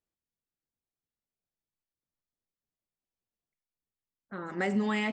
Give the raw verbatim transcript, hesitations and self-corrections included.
Ah, mas não é.